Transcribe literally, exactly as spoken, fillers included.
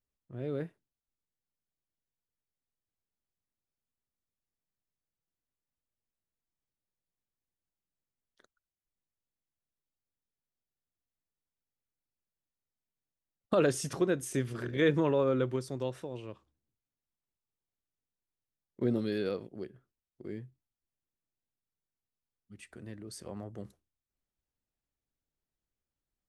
Ouais, ouais. Oh, la citronnade, c'est vraiment la, la boisson d'enfant, genre. Oui, non, mais euh, oui. Oui. Oui, tu connais l'eau, c'est vraiment bon.